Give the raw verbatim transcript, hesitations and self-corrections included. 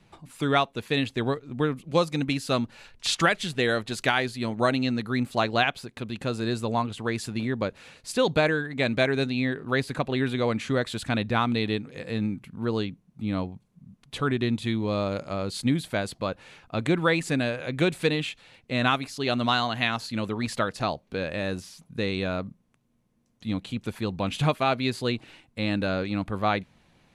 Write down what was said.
throughout the finish. There were, were was going to be some stretches there of just guys, you know, running in the green flag laps because it is the longest race of the year, but still better, again, better than the year race a couple of years ago when Truex just kind of dominated and really, you know, turned it into a, a snooze fest. But a good race and a, a good finish, and obviously on the mile and a half, you know, the restarts help as they, uh, you know, keep the field bunched up, obviously, and, uh, you know, provide